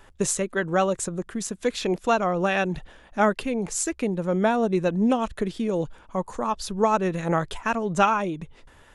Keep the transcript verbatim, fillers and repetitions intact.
The sacred relics of the crucifixion fled our land. Our king sickened of a malady that naught could heal. Our crops rotted and our cattle died.